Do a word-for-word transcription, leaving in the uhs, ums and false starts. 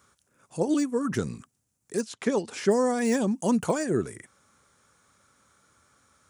Holy Virgin, it's killed, sure I am, entirely.